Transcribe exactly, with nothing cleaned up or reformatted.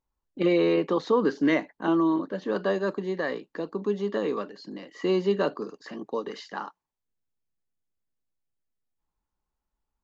えーと、そうですね。あの、私は大学時代、学部時代はですね、政治学専攻でした。